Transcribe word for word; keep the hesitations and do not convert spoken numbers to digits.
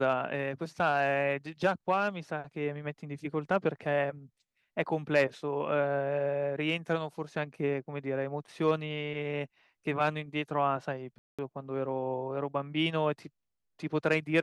Eh, questa è gi- già qua mi sa che mi metti in difficoltà perché mh, è complesso, eh, rientrano forse anche, come dire, emozioni che vanno indietro a, sai, proprio quando ero, ero bambino e ti, ti potrei dire